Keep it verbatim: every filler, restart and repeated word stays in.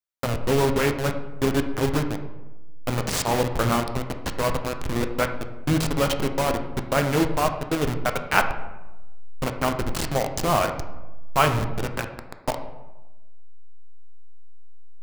On a lower wavelength, vivid overview, and the solemn pronouncement of astronomers to the effect that new celestial bodies could by no possibility have an atmosphere on account of its small size, finally